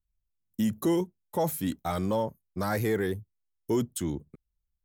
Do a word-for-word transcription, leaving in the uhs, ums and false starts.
iko kọfị anọ n'ahịrị, otu